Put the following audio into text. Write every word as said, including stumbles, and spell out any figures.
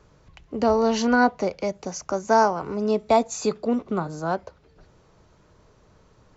Должна ты это сказала мне пять секунд назад.